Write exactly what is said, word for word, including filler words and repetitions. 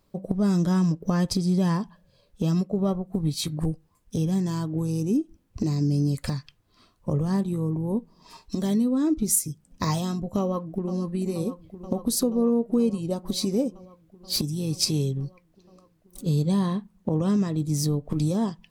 okuba nga amukwatirira yamukuba bukubi kigu era n'agwa eri n'amenyeka. Olwali olwo nga ne Wampisi ayambuka waggulu mu bire okusobola okweriira ku kire kiri ekyeru. Era olwamaliriza okulya